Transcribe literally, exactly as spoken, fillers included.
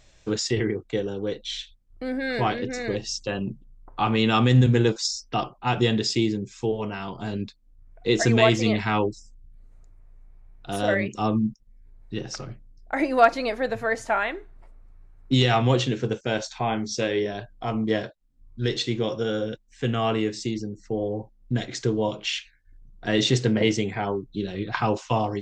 a serial killer, which quite Mm-hmm, a mm-hmm. twist. And I mean, I'm in the middle of that at the end of season four now, and it's Are you watching amazing it? how um Sorry. um yeah, sorry. Are you watching it for the first time? Yeah, I'm watching it for the first time. So yeah, um yeah, literally got the finale of season four next to watch. Uh, it's just amazing how, you know, how far